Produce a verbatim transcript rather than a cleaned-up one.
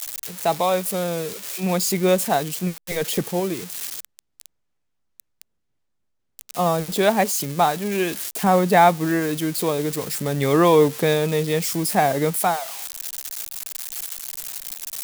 打包一份墨西哥菜，就是那个 Chipotle。嗯，觉得还行吧，就是他们家不是就做了各种什么牛肉跟那些蔬菜跟饭，